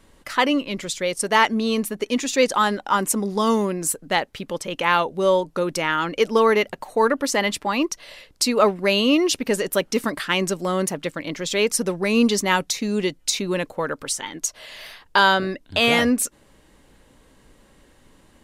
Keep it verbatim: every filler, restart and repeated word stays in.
cutting interest rates. So that means that the interest rates on, on some loans that people take out will go down. It lowered it a quarter percentage point to a range because it's like different kinds of loans have different interest rates. So the range is now two to two and a quarter percent. Um, okay. And